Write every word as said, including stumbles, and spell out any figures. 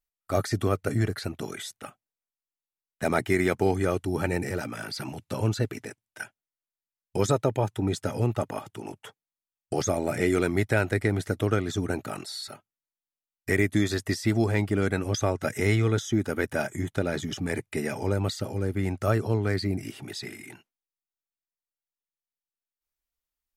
kaksituhattayhdeksäntoista. Tämä kirja pohjautuu hänen elämäänsä, mutta on sepitettä. Osa tapahtumista on tapahtunut. Osalla ei ole mitään tekemistä todellisuuden kanssa. Erityisesti sivuhenkilöiden osalta ei ole syytä vetää yhtäläisyysmerkkejä olemassa oleviin tai olleisiin ihmisiin.